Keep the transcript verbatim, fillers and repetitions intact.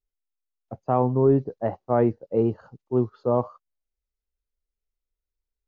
Atawnwyd effaith eich glywsoch.